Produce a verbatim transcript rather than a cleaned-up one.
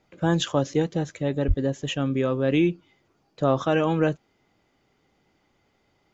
پنج خاصیت است که اگر به دستشان بیاوری تا آخر عمرت